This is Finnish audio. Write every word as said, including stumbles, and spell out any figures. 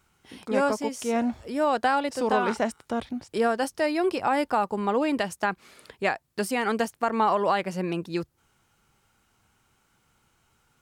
lekkokukkien siis, joo, tää oli surullisesta tota, tarinasta. Joo, tästä on jonkin aikaa, kun mä luin tästä. Ja tosiaan on tästä varmaan ollut aikaisemminkin juttu.